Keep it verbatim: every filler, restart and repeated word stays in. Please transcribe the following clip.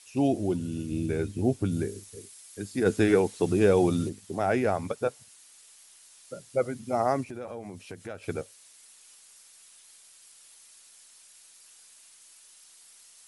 السوق والظروف ال- السياسيه والاقتصاديه والاجتماعيه عامه ما بتدعمش ده او ما بتشجعش ده.